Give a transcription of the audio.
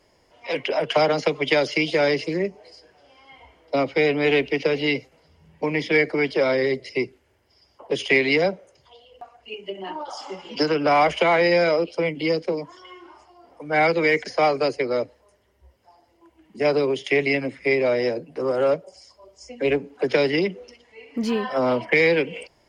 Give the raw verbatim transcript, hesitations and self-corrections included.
ਅਠਾਰਾਂ ਸੌ ਪਚਾਸੀ 'ਚ ਆਏ ਸੀਗੇ, ਤਾਂ ਫਿਰ ਮੇਰੇ ਪਿਤਾ ਜੀ ਉੱਨੀ ਸੌ ਇੱਕ ਵਿੱਚ ਆਏ ਇੱਥੇ ਆਸਟ੍ਰੇਲੀਆ। ਜਦੋਂ ਲਾਸਟ ਆਏ ਆ ਉੱਥੋਂ ਇੰਡੀਆ ਤੋਂ, ਮੈਂ ਉਦੋਂ ਇੱਕ ਸਾਲ ਦਾ ਸੀਗਾ ਜਦੋਂ ਆਸਟ੍ਰੇਲੀਆ ਨੂੰ ਫਿਰ ਆਏ ਆ ਦੁਬਾਰਾ ਮੇਰੇ ਪਿਤਾ ਜੀ। ਫਿਰ